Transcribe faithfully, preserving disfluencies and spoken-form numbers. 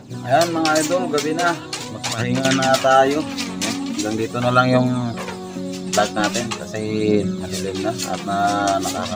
Ayan mga idol, gabi na. Magpahinga na tayo. Hanggang dito na lang yung vlog natin kasi malilim na at na nakaka